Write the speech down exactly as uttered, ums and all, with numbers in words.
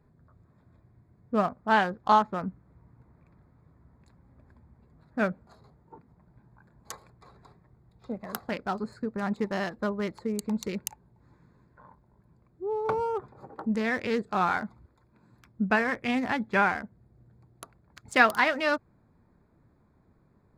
Well, that is awesome. Here. I got a plate, but I'll just scoop it onto the, the lid so you can see. Woo! There is our butter in a jar. So I don't know